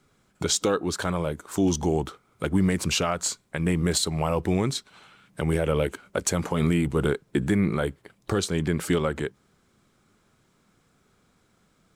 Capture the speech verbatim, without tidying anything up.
the start was kind of like fool's gold. Like we made some shots and they missed some wide open ones, and we had a like a ten point lead, but it, it didn't like personally it didn't feel like it.